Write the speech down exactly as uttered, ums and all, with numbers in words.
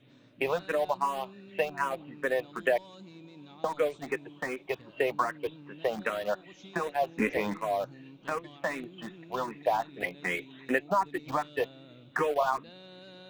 He lives in Omaha, same house he's been in for decades. Still goes and gets the same, gets the same breakfast at the same diner. Still has the same car. Those things just really fascinate me. And it's not that you have to go out